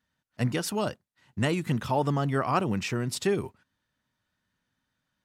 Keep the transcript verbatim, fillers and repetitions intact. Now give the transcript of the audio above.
And guess what? Now you can call them on your auto insurance too.